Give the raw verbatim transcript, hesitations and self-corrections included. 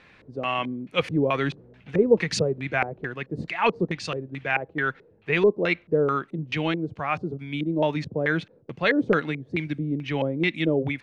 um, a few others. They look excited to be back here. Like the scouts look excited to be back here. They look like they're enjoying this process of meeting all these players. The players certainly seem to be enjoying it. You know, we've